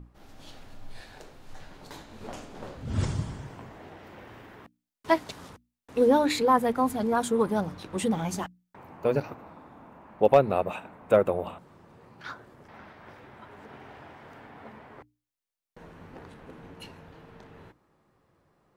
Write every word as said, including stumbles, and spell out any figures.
哎，有钥匙落在刚才那家水果店了，我去拿一下。等下，我帮你拿吧，在这等我。好。